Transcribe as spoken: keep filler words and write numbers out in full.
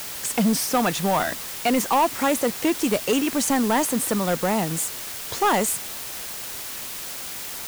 and so much more. And is all priced at fifty to eighty percent less than similar brands. Plus,